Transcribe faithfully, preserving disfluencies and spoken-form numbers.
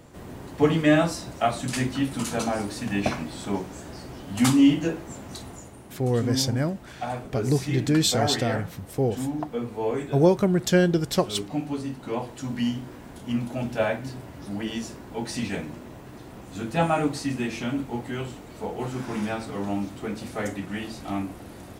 Polymers are subjective to thermal oxidation, so you need four of S N L, but looking to do so starting from fourth. A welcome return to the top spot. The composite core to be in contact with oxygen. The thermal oxidation occurs for all the polymers around twenty-five degrees and